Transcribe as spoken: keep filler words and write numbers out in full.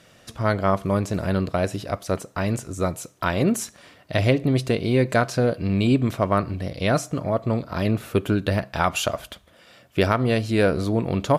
Paragraph neunzehnhunderteinunddreißig Absatz eins Satz eins erhält nämlich der Ehegatte neben Verwandten der ersten Ordnung ein Viertel der Erbschaft. Wir haben ja hier Sohn und Tochter.